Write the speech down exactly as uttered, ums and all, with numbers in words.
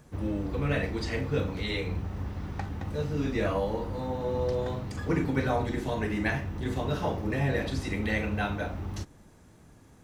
กูก็ไม่เป็นไรเดี๋ยวกูใช้เผื่อมึงเองก็คือเดี๋ยวโอ้เดี๋ยวกูไปลองยูนิฟอร์มเลยดีไหมยูนิฟอร์มก็เข้ากูแน่เลยชุดสีแดงๆดำๆแบบ